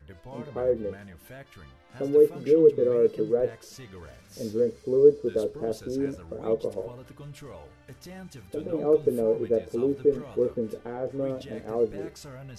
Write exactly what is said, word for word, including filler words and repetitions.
and tiredness. Some ways to deal with it are to rest and drink fluids without caffeine or alcohol. Something else to note is that pollution worsens asthma and allergies.